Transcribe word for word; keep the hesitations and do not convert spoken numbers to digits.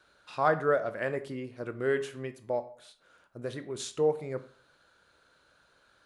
Hydra of Anarchy had emerged from its box and that it was stalking a